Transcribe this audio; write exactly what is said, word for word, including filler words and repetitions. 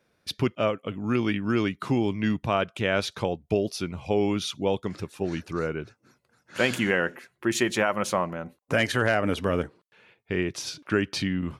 He's put out a really, really cool new podcast called Bolts and Hose. Welcome to Fully Threaded. Thank you, Eric. Appreciate you having us on, man. Thanks for having us, brother. Hey, it's great to